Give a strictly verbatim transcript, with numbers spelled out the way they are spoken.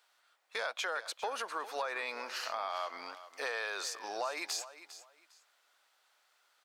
Yeah, sure. Exposure-proof lighting um, is light